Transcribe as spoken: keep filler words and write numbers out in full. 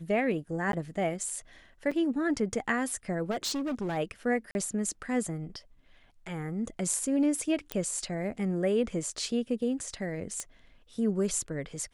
very glad of this, for he wanted to ask her what she would like for a Christmas present. And as soon as he had kissed her and laid his cheek against hers, he whispered his